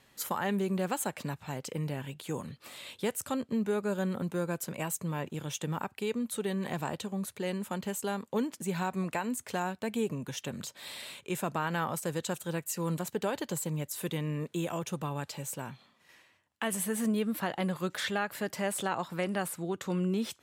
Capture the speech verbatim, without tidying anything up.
vor allem wegen der Wasserknappheit in der Region. Jetzt konnten Bürgerinnen und Bürger zum ersten Mal ihre Stimme abgeben zu den Erweiterungsplänen von Tesla und sie haben ganz klar dagegen gestimmt. Eva Bahner aus der Wirtschaftsredaktion, was bedeutet das denn jetzt für den E-Autobauer Tesla? Also es ist in jedem Fall ein Rückschlag für Tesla, auch wenn das Votum nicht